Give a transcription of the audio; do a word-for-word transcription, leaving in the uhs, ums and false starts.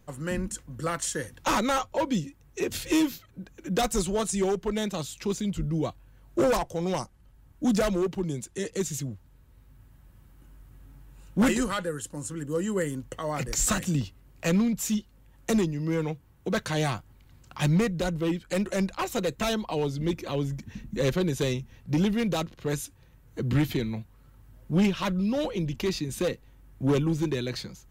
have meant bloodshed. Ah, now Obi, if if that is what your opponent has chosen to do, who are konwa, who jam opponent, S C. Well, you had the responsibility, or you were in power. Exactly. Enunti and enumero obekaya. I made that very and and as at the time I was making I was uh, saying delivering that press briefing. No, we had no indication say we were losing the elections.